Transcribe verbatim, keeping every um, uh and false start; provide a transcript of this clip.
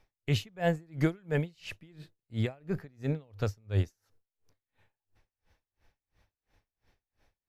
eşi benzeri görülmemiş bir yargı krizinin ortasındayız.